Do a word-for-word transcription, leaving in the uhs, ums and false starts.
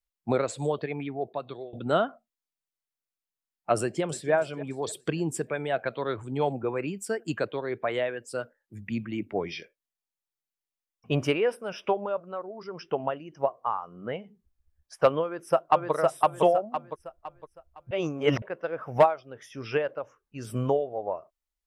Мы рассмотрим его подробно, а затем свяжем его с принципами, о которых в нем говорится и которые появятся в Библии позже. Интересно, что мы обнаружим, что молитва Анны становится образцом некоторых важных сюжетов из Нового